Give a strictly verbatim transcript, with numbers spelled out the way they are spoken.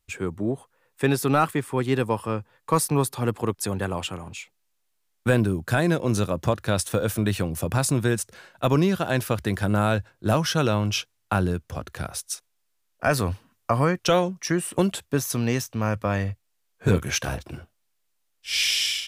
Hörbuch findest du nach wie vor jede Woche kostenlos tolle Produktionen der Lauscher Lounge. Wenn du keine unserer Podcast-Veröffentlichungen verpassen willst, abonniere einfach den Kanal Lauscher Lounge alle Podcasts. Also, ahoi, ciao, tschüss und bis zum nächsten Mal bei Hörgestalten. Shh.